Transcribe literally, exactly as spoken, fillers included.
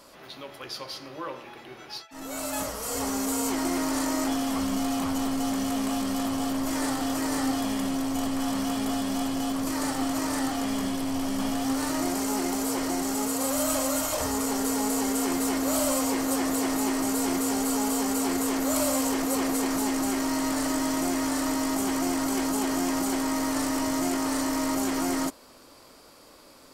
There's no place else in the world you could do this.